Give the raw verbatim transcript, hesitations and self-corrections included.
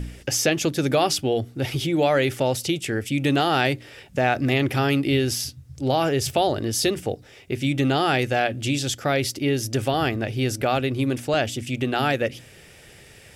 essential to the gospel that you are a false teacher. If you deny that mankind is law is fallen, is sinful, if you deny that Jesus Christ is divine, that he is God in human flesh, if you deny that